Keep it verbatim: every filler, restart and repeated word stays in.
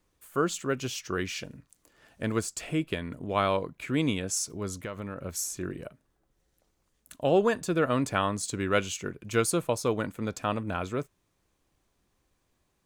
first registration and was taken while Quirinius was governor of Syria. All went to their own towns to be registered. Joseph also went from the town of Nazareth